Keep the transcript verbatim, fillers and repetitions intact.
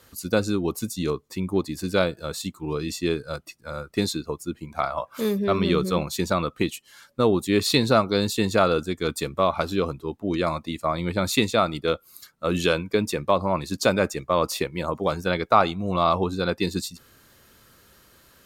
但是我自己有听过几次在呃矽谷的一些呃呃天使投资平台哈、嗯，他们有这种线上的 pitch、嗯。那我觉得线上跟线下的这个简报还是有很多不一样的地方，因为像线下你的呃人跟简报通常你是站在简报的前面哈，不管是在那个大萤幕啦，或是在那电视机。